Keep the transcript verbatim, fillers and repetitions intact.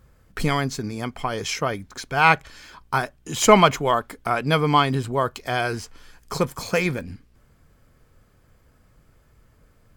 appearance in The Empire Strikes Back. Uh, so much work, uh, never mind his work as Cliff Clavin